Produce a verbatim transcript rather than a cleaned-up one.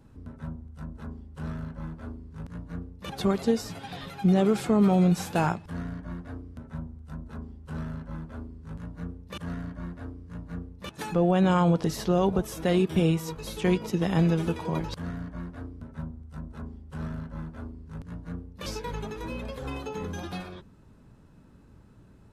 The tortoise never for a moment stopped. But went on with a slow but steady pace straight to the end of the course.